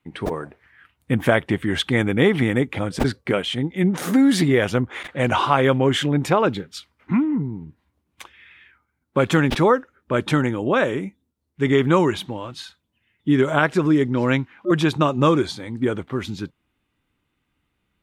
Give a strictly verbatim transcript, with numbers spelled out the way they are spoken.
toward. In fact, if you're Scandinavian, it counts as gushing enthusiasm and high emotional intelligence. Hmm. By turning toward, by turning away, they gave no response, either actively ignoring or just not noticing the other person's attention.